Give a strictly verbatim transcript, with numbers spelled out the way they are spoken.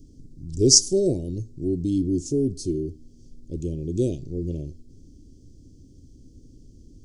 this form will be referred to again and again. We're going to